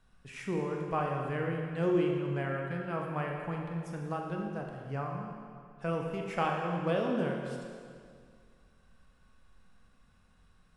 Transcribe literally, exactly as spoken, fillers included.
Assured by a very knowing American of my acquaintance in London that a young, healthy child, well nursed,